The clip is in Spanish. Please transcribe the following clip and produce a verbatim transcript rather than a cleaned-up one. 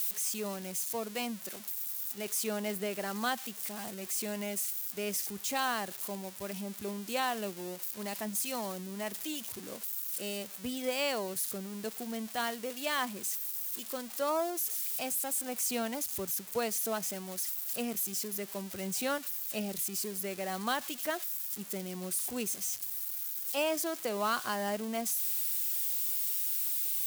lecciones por dentro, lecciones de gramática, lecciones de escuchar, como por ejemplo un diálogo, una canción, un artículo, eh, videos con un documental de viajes. Y con todas estas lecciones, por supuesto, hacemos ejercicios de comprensión, ejercicios de gramática y tenemos quizzes. Eso te va a dar una